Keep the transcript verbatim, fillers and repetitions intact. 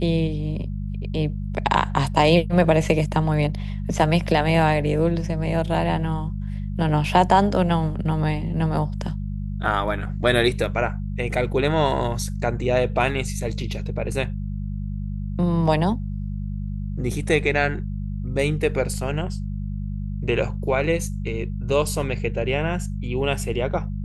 Y, y a- hasta ahí me parece que está muy bien. Esa mezcla medio agridulce, medio rara, no, no, no, ya tanto no, no me, no me gusta. Ah, bueno, bueno, listo, pará. Eh, calculemos cantidad de panes y salchichas, ¿te parece? Mm, Bueno, Dijiste que eran veinte personas, de los cuales eh, dos son vegetarianas y una celíaca.